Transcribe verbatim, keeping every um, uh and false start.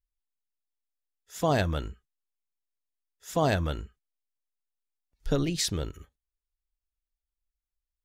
fireman, fireman, policeman.